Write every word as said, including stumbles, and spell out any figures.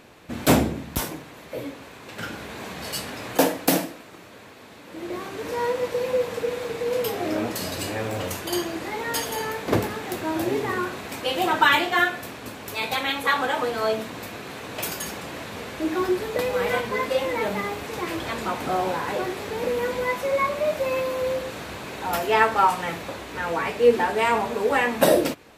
Kìa cái học bài đi con. Nhà Trâm ăn xong rồi đó mọi người. Ngoại đang rửa chén giùm. Anh bọc đồ lại. Rồi rau còn nè. Mà ngoại kêu sợ rau không đủ ăn.